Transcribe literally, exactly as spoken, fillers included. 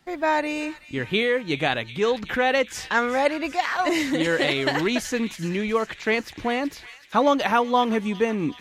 Hey, buddy. You're here, you got a guild credit. I'm ready to go. You're a recent New York transplant. How long, how long have you been